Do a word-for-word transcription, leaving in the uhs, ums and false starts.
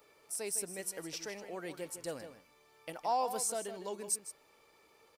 submits a restraining order against Dylan, and all of a sudden Logan's